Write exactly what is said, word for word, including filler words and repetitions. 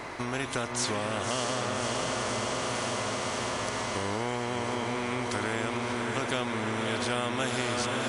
Amrita Swaha Om Triambakam Yajamahe